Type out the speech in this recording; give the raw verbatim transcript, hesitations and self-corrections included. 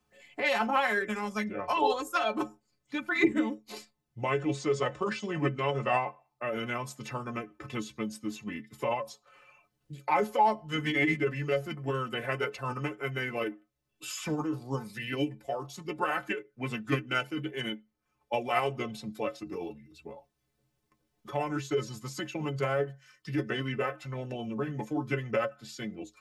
hey, I'm hired. And I was like, yeah. oh, what's up? Good for you. Michael says, I personally would not have out, uh, announced the tournament participants this week. Thoughts? I thought that the A E W method where they had that tournament and they like sort of revealed parts of the bracket was a good method, and it allowed them some flexibility as well. Connor says, is the six-woman tag to get Bayley back to normal in the ring before getting back to singles?